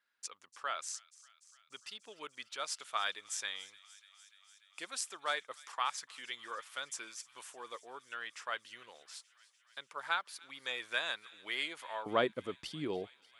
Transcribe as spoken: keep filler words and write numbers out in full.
of the press, the people would be justified in saying, "Give us the right of prosecuting your offenses before the ordinary tribunals, and perhaps we may then waive our right of appeal